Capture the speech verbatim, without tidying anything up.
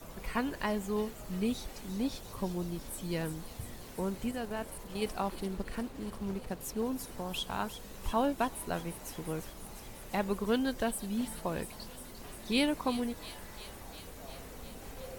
Man kann also nicht nicht kommunizieren. Und dieser Satz geht auf den bekannten Kommunikationsforscher Paul Watzlawick zurück. Er begründet das wie folgt: Jede Kommunikation